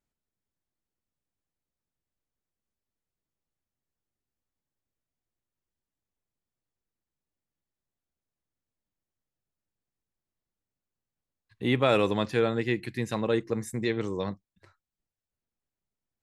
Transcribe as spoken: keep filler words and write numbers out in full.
İyi bari o zaman çevrendeki kötü insanları ayıklamışsın diyebiliriz o zaman.